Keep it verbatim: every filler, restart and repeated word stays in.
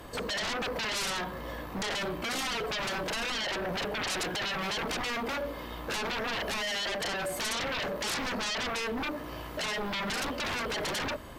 superando con la valentía y con la entrega de la mujer cubana. Pero evidentemente hemos eh, atravesado, estamos ahora mismo en momentos en que tenemos